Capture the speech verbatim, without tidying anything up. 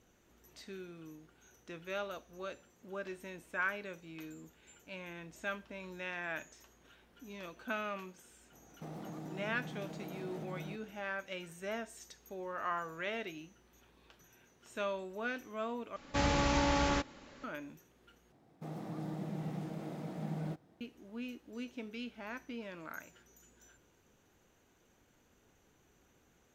to develop what what is inside of you, and something that, you know, comes natural to you, or you have a zest for already. So what road are you on? We, we can be happy in life.